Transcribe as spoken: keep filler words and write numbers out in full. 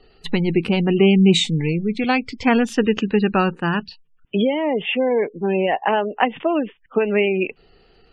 when you became a lay missionary. Would you like to tell us a little bit about that? Yeah, sure, Maria. Um, I suppose when we